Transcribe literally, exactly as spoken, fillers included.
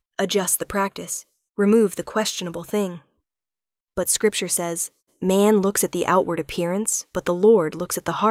adjust the practice, remove the questionable thing. But Scripture says, man looks at the outward appearance, but the Lord looks at the heart.